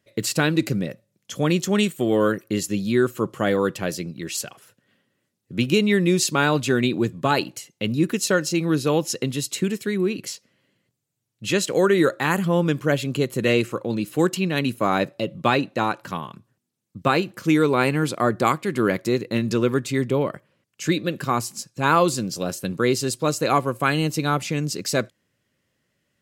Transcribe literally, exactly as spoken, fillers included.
It's time to commit. twenty twenty-four is the year for prioritizing yourself. Begin your new smile journey with Byte, and you could start seeing results in just two to three weeks. Just order your at-home impression kit today for only fourteen ninety-five at byte dot com. Byte clear liners are doctor-directed and delivered to your door. Treatment costs thousands less than braces, plus they offer financing options, except